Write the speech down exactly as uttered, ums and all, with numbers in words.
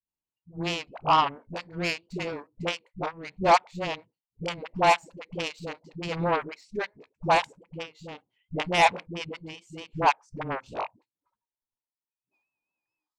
we've um, agreed to take a reduction in the classification to be a more restricted classification, and that would be the D C Flex commercial.